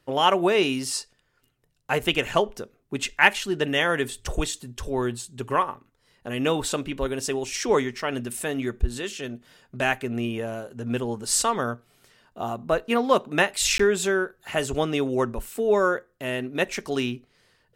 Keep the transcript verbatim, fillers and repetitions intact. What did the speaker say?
a lot of ways, I think it helped him, which actually the narrative's twisted towards DeGrom. And I know some people are going to say, well, sure, you're trying to defend your position back in the uh, the middle of the summer. Uh, but, you know, look, Max Scherzer has won the award before, and metrically,